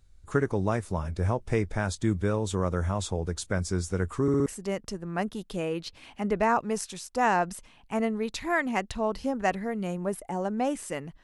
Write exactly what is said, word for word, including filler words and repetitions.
Critical lifeline to help pay past due bills or other household expenses that accrue. Accident to the monkey cage and about Mister Stubbs, and in return had told him that her name was Ella Mason,